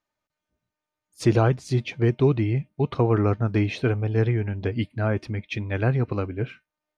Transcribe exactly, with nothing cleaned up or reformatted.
Sleidzic ve Dodi'yi bu tavırlarını değiştirmeleri yönünde ikna etmek için neler yapılabilir?